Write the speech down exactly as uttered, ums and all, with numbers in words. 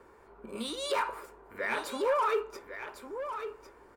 Yeah, that's right, that's right.